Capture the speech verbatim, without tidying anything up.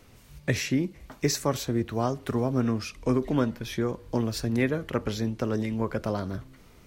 Així, és força habitual trobar menús o documentació on la senyera representa la llengua catalana.